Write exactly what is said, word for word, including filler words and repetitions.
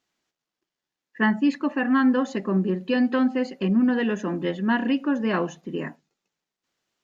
Francisco Fernando se convirtió entonces en uno de los hombres más ricos de Austria.